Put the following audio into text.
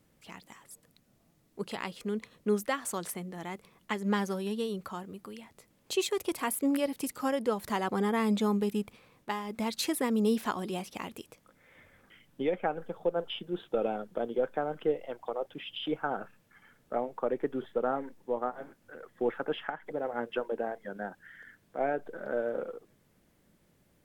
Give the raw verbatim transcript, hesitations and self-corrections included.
کرده است. او که اکنون نوزده سال سن دارد از مزایای این کار میگوید. چی شد که تصمیم گرفتید کار داوطلبانه را انجام بدید و در چه زمینه‌ای فعالیت کردید؟ نگاه کردم که خودم چی دوست دارم و نگاه کردم که امکانات توش چی هست و اون کاری که دوست دارم واقعا فرصتش هست که برم انجام بدم یا نه. بعد